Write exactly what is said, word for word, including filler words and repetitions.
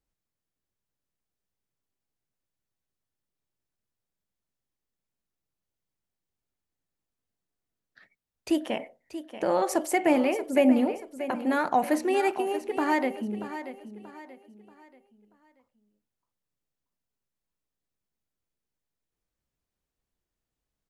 ठीक है। ठीक है। तो सबसे तो पहले सबसे वेन्यू पहले वेन्यू अपना ऑफिस में ही अपना रखेंगे ऑफिस कि में ही बाहर रखेंगे कि रखेंगे? बाहर रखेंगे?